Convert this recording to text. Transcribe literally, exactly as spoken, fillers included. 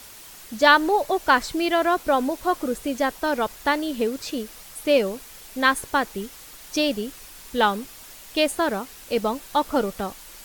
ଜାମ୍ମୁ ଓ କାଶ୍ମୀରର ପ୍ରମୁଖ କୃଷିଜାତ ରପ୍ତାନି ହେଉଛି ସେଓ, ନାସ୍ପାତି, ଚେରି, ପ୍ଲମ୍, କେଶର ଏବଂ ଅଖରୋଟ ।